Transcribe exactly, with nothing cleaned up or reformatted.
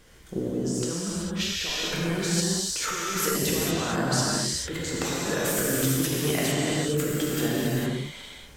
Wisdom, sharpness, truth into our lives, because part of that forgiving as we forgiven